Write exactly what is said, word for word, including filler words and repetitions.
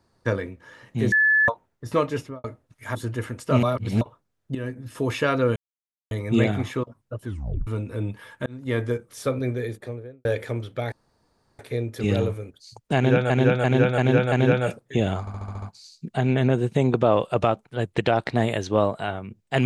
telling. Mm. It's, it's not just about having different stuff. Mm-hmm. It's not, you know, foreshadowing and yeah. making sure that stuff is relevant and, and yeah, that something that is kind of in there comes back into yeah. relevance. And and and and yeah. And another thing about about like The Dark Knight as well, um, and